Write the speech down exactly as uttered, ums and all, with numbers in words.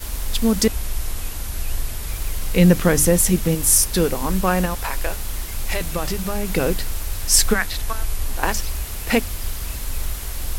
much more difficult. In the process, he'd been stood on by an alpaca, head-butted by a goat, scratched by a bat, pecked